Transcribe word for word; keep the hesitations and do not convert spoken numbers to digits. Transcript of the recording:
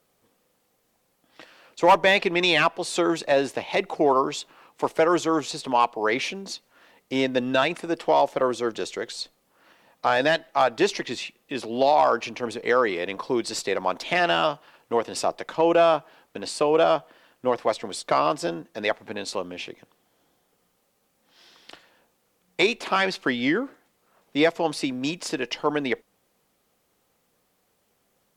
So our bank in Minneapolis serves as the headquarters for Federal Reserve System operations in the ninth of the twelve Federal Reserve districts. Uh, and that uh, district is, is large in terms of area. It includes the state of Montana, North and South Dakota, Minnesota, northwestern Wisconsin, and the Upper Peninsula of Michigan. Eight times per year, the F O M C meets to determine the